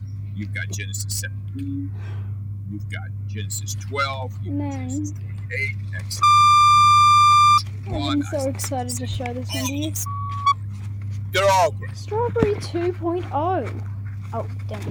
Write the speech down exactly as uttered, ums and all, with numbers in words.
You've got Genesis seventeen. You've got Genesis twelve. You've got Genesis twenty-eight. Excellent. I'm so excited to show this one to you. They're all great. Strawberry two point oh. Oh, damn.